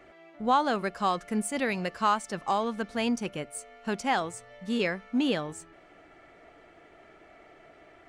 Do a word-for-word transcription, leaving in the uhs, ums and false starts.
Wallow recalled considering the cost of all of the plane tickets, hotels, gear, meals.